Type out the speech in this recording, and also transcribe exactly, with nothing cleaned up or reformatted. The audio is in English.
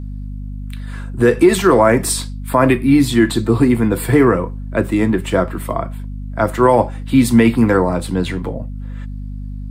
The Israelites find it easier to believe in the Pharaoh at the end of chapter five. After all, he's making their lives miserable.